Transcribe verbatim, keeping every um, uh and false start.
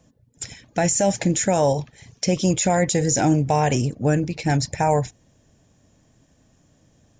By self-control, taking charge of his own body, one becomes powerful.